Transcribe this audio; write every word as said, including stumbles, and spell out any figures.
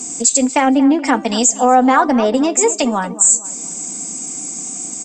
in founding new companies or amalgamating existing ones.